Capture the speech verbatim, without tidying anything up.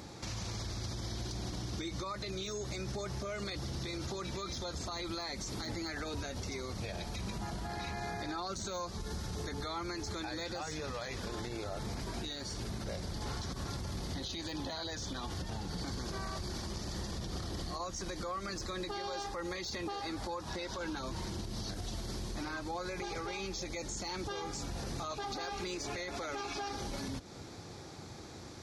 We got a new import permit to import books worth five lakhs. I think I wrote that to you. Yeah. And also, the government's going to I let us... I saw you right in New York. Yes. Okay. And she's in Dallas now. Also, the government's going to give us permission to import paper now. And I've already arranged to get samples of Japanese paper